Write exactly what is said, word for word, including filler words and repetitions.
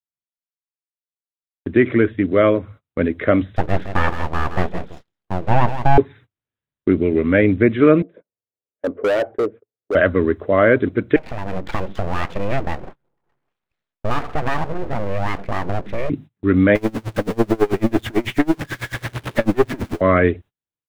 ridiculously well when it comes to this part of our business. We will remain vigilant and proactive wherever required, in particular when it comes to writing new business. Loss development and U S liability remain an overall industry issue, and this is why